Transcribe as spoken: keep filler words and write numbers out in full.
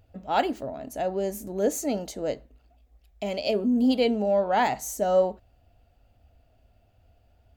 body for once. I was listening to it and it needed more rest. So